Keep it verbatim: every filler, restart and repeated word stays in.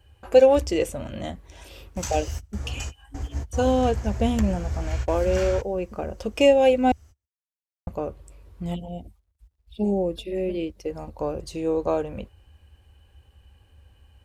Apple Watch ですもんね。だから、時計、そう、便利なのかな。やっぱあれ多いから。時計は今、なんか、ね、そう、ジュエリーってなんか需要があるみたい。